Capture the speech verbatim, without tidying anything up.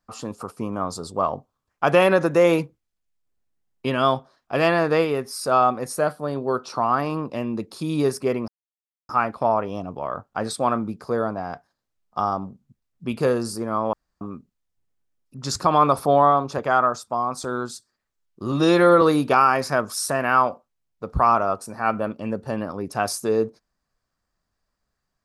option for females as well. At the end of the day, you know, at the end of the day, it's um, it's definitely worth trying, and the key is getting high quality Anavar. I just want to be clear on that, um, because you know, um, just come on the forum, check out our sponsors. Literally, guys have sent out the products and have them independently tested.